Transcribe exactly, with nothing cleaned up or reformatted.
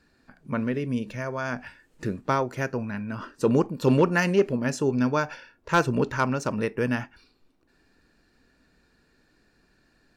มันไม่ได้มีแค่ว่าถึงเป้าแค่ตรงนั้นเนาะสมมุติสมมุตินะนี่ผมแอสซูมนะว่าถ้าสมมุติทำแล้วสำเร็จด้วยนะ